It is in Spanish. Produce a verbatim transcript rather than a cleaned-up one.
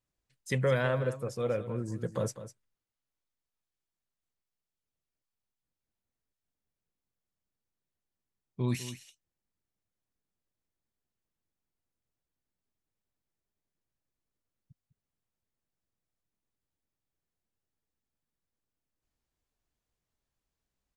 Siempre me da hambre a estas horas, no sé si te pasa. Uy,